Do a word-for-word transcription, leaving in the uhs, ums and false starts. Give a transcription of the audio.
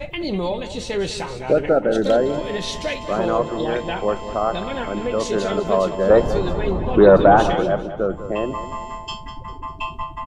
anymore. Let's just hear a sound. What's up, everybody? In a straight Ryan Alter here, like Sports Talk, Unfiltered, Unapologetic. We are back for episode ten.